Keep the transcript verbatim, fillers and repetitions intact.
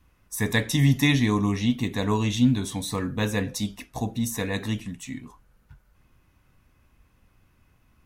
Cette activité géologique est à l'origine de son sol basaltique propice à l'agriculture.